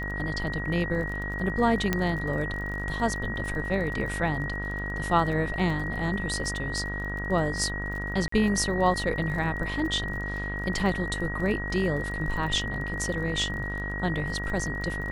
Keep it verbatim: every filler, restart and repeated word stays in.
an attentive neighbour, an obliging landlord, the husband of her very dear friend, the father of Anne and her sisters, was, as being Sir Walter in her apprehension, entitled to a great deal of compassion and consideration under his present difficulties.